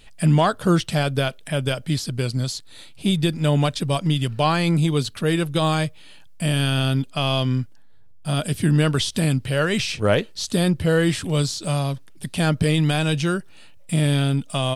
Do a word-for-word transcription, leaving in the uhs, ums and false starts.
And Mark Hurst had that had that piece of business. He didn't know much about media buying. He was a creative guy. And um, uh, if you remember Stan Parrish, right? Stan Parrish was uh, the campaign manager. And uh,